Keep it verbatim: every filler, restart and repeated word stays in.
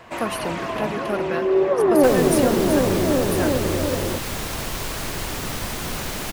Kością wyprawił torbę, sposobując ją za